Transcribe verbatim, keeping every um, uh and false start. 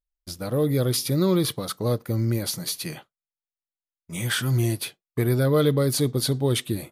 с дороги растянулись по складкам местности. «Не шуметь!» — передавали бойцы по цепочке.